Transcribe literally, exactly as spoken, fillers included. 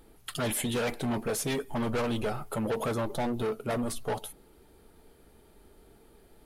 Elle fut directement placée en Oberliga comme représentante de l'Amersfoort.